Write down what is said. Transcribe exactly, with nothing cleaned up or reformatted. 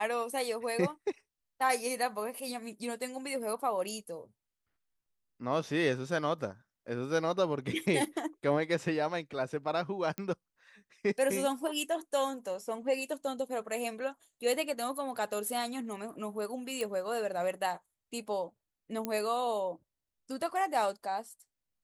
Claro, o sea, yo juego, ay, y tampoco es que yo, yo no tengo un videojuego favorito. No, sí, eso se nota. Eso se nota porque, ¿cómo es que se llama? En clase para jugando. Pero esos son jueguitos tontos, son jueguitos tontos, pero por ejemplo, yo desde que tengo como catorce años no, me, no juego un videojuego de verdad, verdad. Tipo, no juego... ¿Tú te acuerdas de Outcast?